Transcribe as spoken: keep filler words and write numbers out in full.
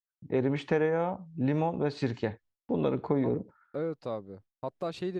Erimiş tereyağı, limon ve sirke. Bunları An- koyuyorum. Evet abi. Hatta şey de